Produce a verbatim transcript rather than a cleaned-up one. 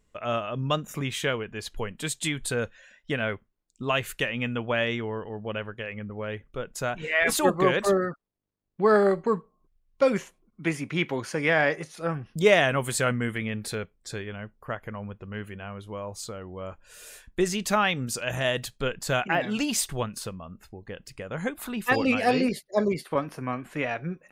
uh, a monthly show at this point, just due to, you know, life getting in the way or or whatever getting in the way. But uh, yeah, it's all we're, good. We're, we're we're both busy people, so yeah, it's um yeah, and obviously I'm moving into to you know cracking on with the movie now as well. So uh, busy times ahead, but uh, yeah. at least once a month we'll get together. Hopefully fortnightly. At least at least once a month, yeah.